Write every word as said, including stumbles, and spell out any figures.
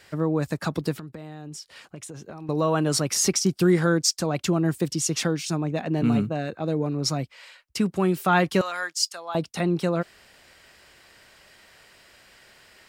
with a couple different bands. Like on the low end, it was like sixty-three hertz to like two hundred fifty-six hertz or something like that. And then mm-hmm. like the other one was like two point five kilohertz to like ten kilohertz.